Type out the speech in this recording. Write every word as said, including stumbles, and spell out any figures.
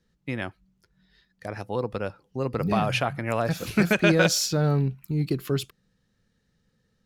you know, got to have a little bit of a little bit of yeah. Bioshock in your life. F- F P S, um, you get first.